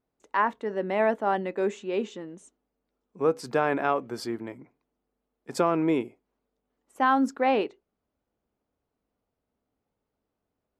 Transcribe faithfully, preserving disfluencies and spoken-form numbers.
After the marathon negotiations. Let's dine out this evening. It's on me. Sounds great.